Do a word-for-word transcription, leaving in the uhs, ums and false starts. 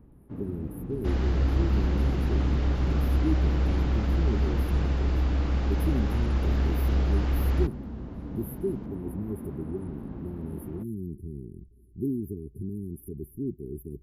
These are commands for the sweepers that